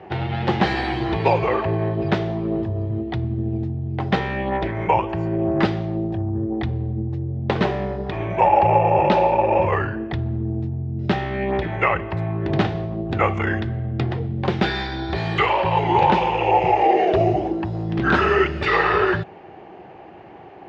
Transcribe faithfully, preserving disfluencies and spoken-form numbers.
Mother. Month. Mine. Night. Nothing.